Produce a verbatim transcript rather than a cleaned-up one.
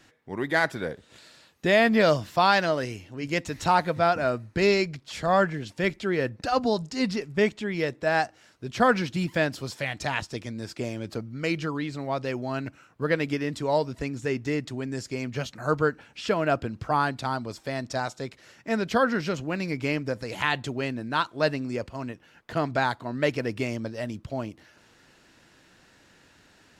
What do we got today? Daniel, finally, we get to talk about a big Chargers victory, a double-digit victory at that. The Chargers defense was fantastic in this game. It's a major reason why they won. We're going to get into all the things they did to win this game. Justin Herbert showing up in prime time was fantastic. And the Chargers just winning a game that they had to win and not letting the opponent come back or make it a game at any point.